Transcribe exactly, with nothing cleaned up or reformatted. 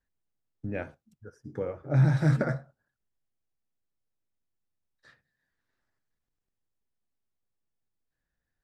Ya, yo sí puedo.